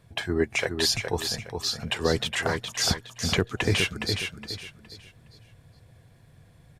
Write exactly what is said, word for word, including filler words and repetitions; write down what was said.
to reject, to reject simple, simple things, and to write tracts, interpretation, interpretation.